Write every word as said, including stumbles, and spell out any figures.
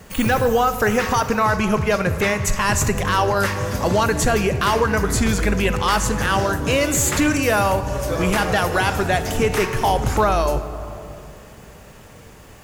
Number one for hip hop and R and B. Hope you're having a fantastic hour. I want to tell you, hour number two is going to be an awesome hour. In studio, we have that rapper, that kid they call Pro.